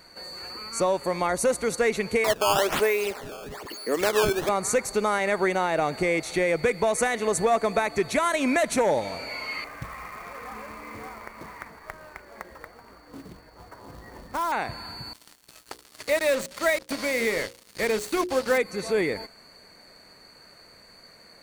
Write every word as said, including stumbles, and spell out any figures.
So from our sister station K F R C, you remember it was on six to nine every night on K H J. A big Los Angeles welcome back to Johnny Mitchell. Hi. It is great to be here. It is super great to see you.